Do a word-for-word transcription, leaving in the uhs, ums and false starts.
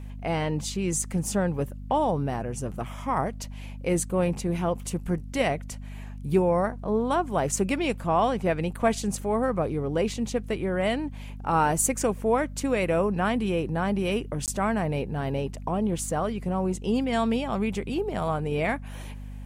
and she's concerned with all matters of the heart, is going to help to predict your love life. So give me a call if you have any questions for her about your relationship that you're in. Uh, six oh four, two eight oh, nine eight nine eight or star nine eight nine eight on your cell. You can always email me. I'll read your email on the air.